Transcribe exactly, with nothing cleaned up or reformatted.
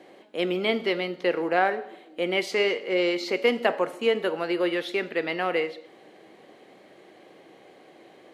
eminentemente rural, en ese eh, setenta por ciento, como digo yo siempre, menores,